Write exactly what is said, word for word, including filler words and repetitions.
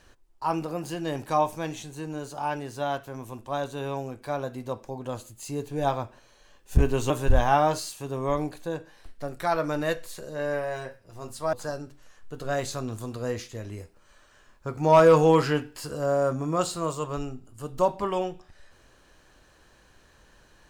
anderen Sinne, im kaufmännischen Sinne ist angesagt, wenn man von Preiserhöhungen kann, die da prognostiziert wären, für das für der Haus, für die Wohnungen, dann kann man nicht äh, von zwei Prozent beträgt, sondern von drei Stellen. Ich meine, äh, wir müssen uns auf eine Verdoppelung